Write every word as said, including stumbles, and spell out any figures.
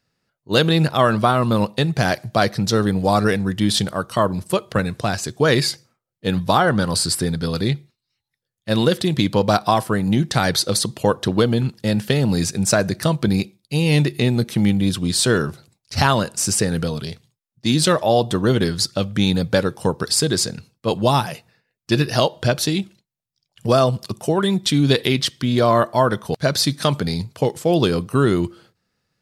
limiting our environmental impact by conserving water and reducing our carbon footprint in plastic waste, environmental sustainability, and lifting people by offering new types of support to women and families inside the company and in the communities we serve, talent sustainability. These are all derivatives of being a better corporate citizen. But why? Did it help Pepsi? Well, according to the H B R article, Pepsi Company portfolio grew